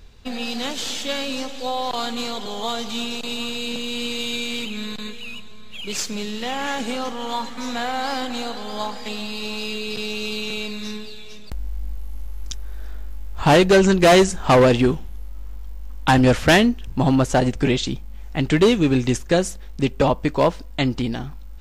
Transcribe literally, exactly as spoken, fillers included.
من الشيطان الرجيم بسم الله الرحمن الرحيم. Hi girls and guys, how are you? I am your friend Muhammad Sajid Qureshi, and today we will discuss the topic of antenna.